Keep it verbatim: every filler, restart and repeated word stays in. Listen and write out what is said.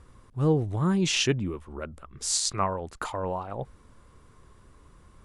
Well, why should you have read them? Snarled Carlyle.